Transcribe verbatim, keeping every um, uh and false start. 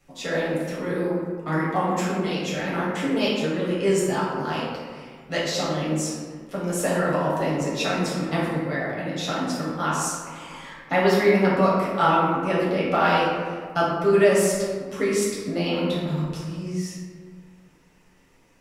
and through our own true nature. And our true nature really is that light that shines from the center of all things. It shines from everywhere, and it shines from us. I was reading a book um, the other day by a Buddhist priest named, oh please,